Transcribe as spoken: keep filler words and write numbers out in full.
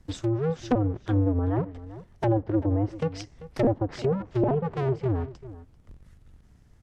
Els usos són anomenats electrodomèstics, calefacció i aire condicionat.